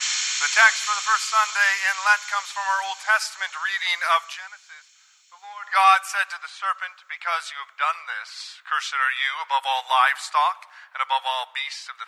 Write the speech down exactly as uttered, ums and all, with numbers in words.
The text for the first Sunday in Lent comes from our Old Testament reading of Genesis. The Lord God said to the serpent, "Because you have done this, cursed are you above all livestock and above all beasts of the